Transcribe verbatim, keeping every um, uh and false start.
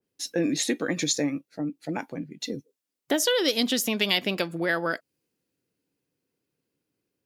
super interesting from, from that point of view too. That's sort of the interesting thing, I think, of where we're